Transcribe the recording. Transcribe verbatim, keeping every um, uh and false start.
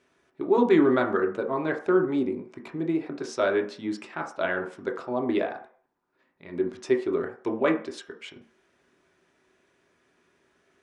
It will be remembered that on their third meeting, the committee had decided to use cast iron for the Columbiad, and in particular, the white description.